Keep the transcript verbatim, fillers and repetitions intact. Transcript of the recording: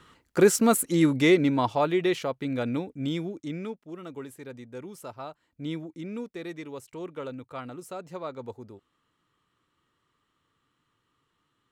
Christmas ಈವ್ಗೆ ನಿಮ್ಮ holiday shopping ಅನ್ನು ನೀವು ಇನ್ನೂ ಪೂರ್ಣಗೊಳಿಸಿರದಿದ್ದರೂ ಸಹ ನೀವು ಇನ್ನೂ ತೆರೆದಿರುವ ಸ್ಟೋರ್ಗಳನ್ನು ಕಾಣಲು ಸಾಧ್ಯವಾಗಬಹುದು.